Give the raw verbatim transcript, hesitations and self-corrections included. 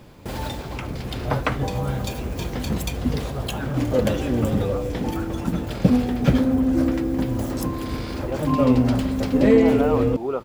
ايه